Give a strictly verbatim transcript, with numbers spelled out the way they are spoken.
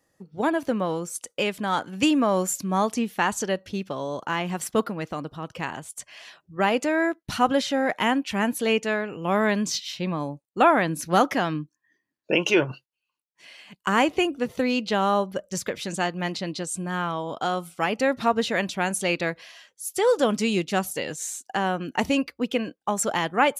One of the most, if not the most, multifaceted people I have spoken with on the podcast. Writer, publisher, and translator Lawrence Schimmel. Lawrence, welcome. Thank you. I think the three job descriptions I'd mentioned just now of writer, publisher, and translator still don't do you justice. Um, I think we can also add right,